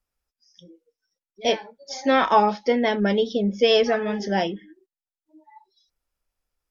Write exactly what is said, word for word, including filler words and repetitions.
It's not often that money can save someone's life.